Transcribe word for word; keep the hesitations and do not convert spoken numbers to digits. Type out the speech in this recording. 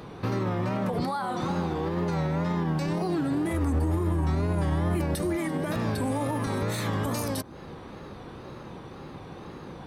Pour moi, on le même goût et tous les bateaux portent